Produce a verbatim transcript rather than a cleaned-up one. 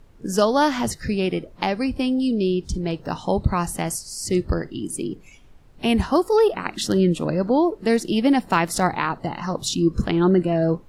Zola has created everything you need to make the whole process super easy and hopefully actually enjoyable. There's even a five-star app that helps you plan on the go